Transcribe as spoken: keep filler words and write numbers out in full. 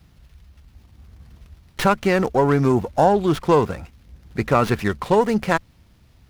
Tuck in or remove all loose clothing, because if your clothing cap